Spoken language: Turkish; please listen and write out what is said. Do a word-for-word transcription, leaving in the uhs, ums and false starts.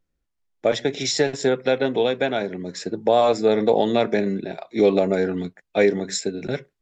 Başka kişisel sebeplerden dolayı ben ayrılmak istedim. Bazılarında onlar benimle yollarını ayrılmak ayırmak istediler.